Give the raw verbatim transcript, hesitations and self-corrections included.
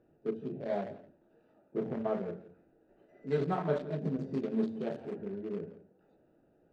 that she had with her mother. There's not much intimacy in this gesture here either.